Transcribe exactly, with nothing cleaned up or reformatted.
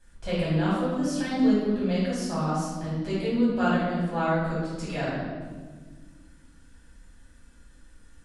Take enough of the strained liquid to make a sauce and thicken with butter and flour cooked together.